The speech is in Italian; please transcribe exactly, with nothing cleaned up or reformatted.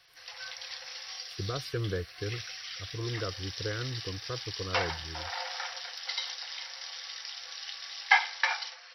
Sebastian Vettel ha prolungato di tre anni il contratto con la Red Bull.